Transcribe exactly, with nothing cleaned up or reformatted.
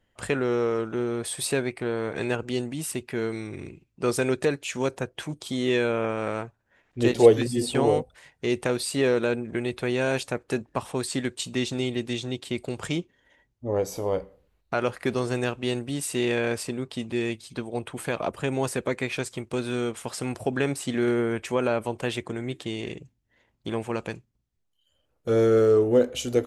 Après, le, le souci avec euh, un Airbnb, c'est que hum, dans un hôtel, tu vois, tu as tout qui est, euh, qui est à Nettoyer et tout, ouais. disposition et tu as aussi euh, la- le nettoyage, tu as peut-être parfois aussi le petit déjeuner et les déjeuners qui est compris. Ouais, c'est vrai. Alors que dans un Airbnb, c'est euh, c'est nous qui, dé- qui devrons tout faire. Après, moi, c'est pas quelque chose qui me pose euh, forcément problème si le, tu vois, l'avantage économique est, il en vaut la peine. Euh, ouais, je suis d'accord.